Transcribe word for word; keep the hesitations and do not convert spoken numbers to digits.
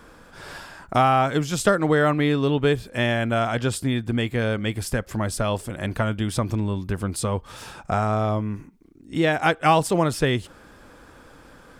Uh, it was just starting to wear on me a little bit, and uh, I just needed to make a make a step for myself and, and kind of do something a little different. So, um, yeah, I, I also want to say